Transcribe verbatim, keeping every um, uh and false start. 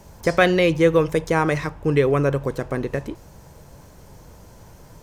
capannayi jeegom feccama e hakkunde wonata ko capanɗe tati